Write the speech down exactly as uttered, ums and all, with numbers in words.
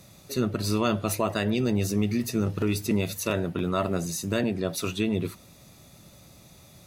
Призываем посла Танина незамедлительно провести неофициальное пленарное заседание для обсуждения реформ.